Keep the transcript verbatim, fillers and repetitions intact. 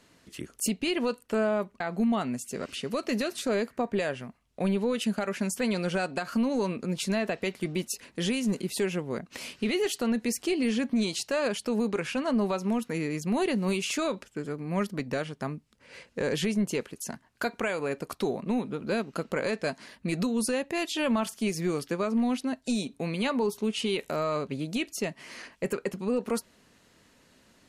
Теперь вот э, о гуманности вообще. Вот идет человек по пляжу. У него очень хорошее настроение, он уже отдохнул, он начинает опять любить жизнь и все живое. И видит, что на песке лежит нечто, что выброшено, ну, возможно, из моря, но еще, может быть, даже там жизнь теплится. Как правило, это кто? Ну, да, как правило, это медузы, опять же, морские звезды, возможно. И у меня был случай э, в Египте, это, это было просто...